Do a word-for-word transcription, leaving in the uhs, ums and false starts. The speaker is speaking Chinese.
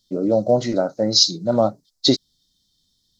有用工具来分析。那么这